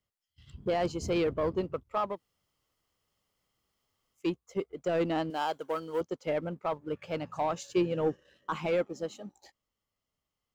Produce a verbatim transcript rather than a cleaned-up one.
Yeah, as you say, you're building, but probably feet to, down in uh, the Burn Road determined probably kind of cost you, you know, a higher position.